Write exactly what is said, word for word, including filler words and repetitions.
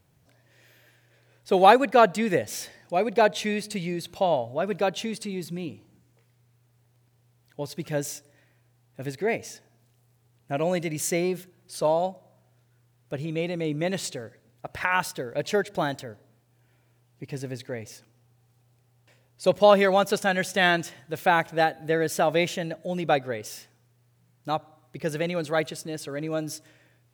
So why would God do this? Why would God choose to use Paul? Why would God choose to use me? Well, it's because of his grace. Not only did he save Saul, but he made him a minister, a pastor, a church planter because of his grace. So Paul here wants us to understand the fact that there is salvation only by grace, not because of anyone's righteousness or anyone's